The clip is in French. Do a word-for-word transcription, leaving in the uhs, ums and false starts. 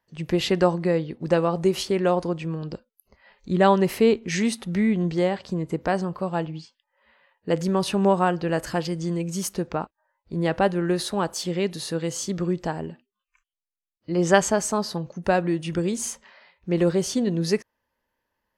du péché d'orgueil ou d'avoir défié l'ordre du monde. Il a en effet juste bu une bière qui n'était pas encore à lui. La dimension morale de la tragédie n'existe pas, il n'y a pas de leçon à tirer de ce récit brutal. Les assassins sont coupables d'hubris, mais le récit ne nous explique